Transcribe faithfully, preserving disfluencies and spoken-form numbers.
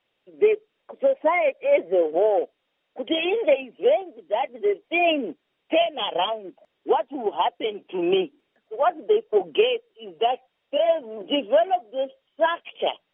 the society as a whole, in the event that the thing turn around, what will happen to me? What they forget is that they've developed the structure